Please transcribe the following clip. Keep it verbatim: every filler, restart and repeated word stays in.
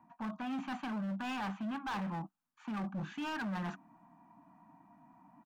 potencias europeas, sin embargo, se opusieron a las